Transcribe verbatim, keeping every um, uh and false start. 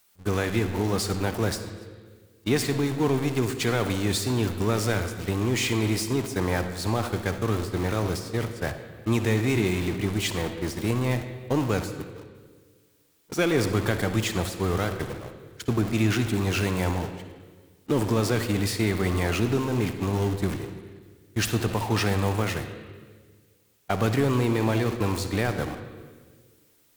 В голове голос одноклассницы. Если бы Егор увидел вчера в ее синих глазах с длиннющими ресницами, от взмаха которых замирало сердце, недоверие или привычное презрение, он бы отступил. Залез бы, как обычно, в свою раковину, чтобы пережить унижение молча. Но в глазах Елисеевой неожиданно мелькнуло удивление и что-то похожее на уважение. Ободренный мимолетным взглядом,